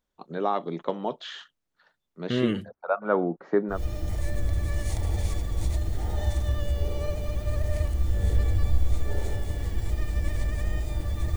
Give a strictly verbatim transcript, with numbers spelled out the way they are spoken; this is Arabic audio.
هنلعب الكام ماتش. ماشي، امم يا سلام لو كسبنا.